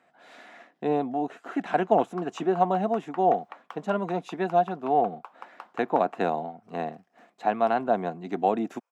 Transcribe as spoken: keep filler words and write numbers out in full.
예, 뭐 크게 다를 건 없습니다. 집에서 한번 해보시고 괜찮으면 그냥 집에서 하셔도 될 것 같아요. 예, 잘만 한다면 이게 머리 두